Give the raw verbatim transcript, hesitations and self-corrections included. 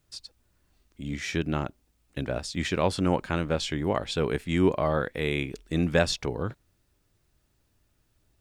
you should not invest. You should also know what kind of investor you are. So if you are a investor,